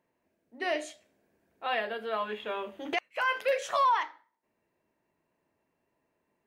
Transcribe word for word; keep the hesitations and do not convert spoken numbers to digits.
Dus. Oh ja, dat is wel weer zo. Zo heb je school.